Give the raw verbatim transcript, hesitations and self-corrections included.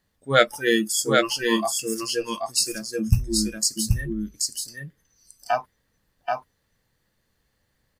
Quoi après, quoi après, le genre artistique, c'est exceptionnel. exceptionnel.